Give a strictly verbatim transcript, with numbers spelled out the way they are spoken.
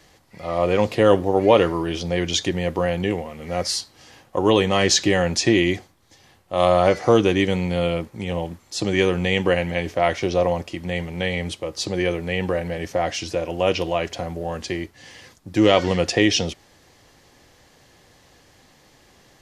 Uh, they don't care for whatever reason. They would just give me a brand new one, and that's a really nice guarantee. Uh, I've heard that even uh, you know, some of the other name brand manufacturers, I don't want to keep naming names, but some of the other name brand manufacturers that allege a lifetime warranty do have limitations.